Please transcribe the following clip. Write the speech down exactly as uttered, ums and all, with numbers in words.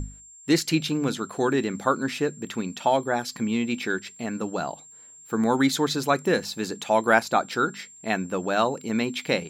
This teaching was recorded in partnership between Tallgrass Community Church and The Well. For more resources like this, visit tallgrass dot church and the well m h k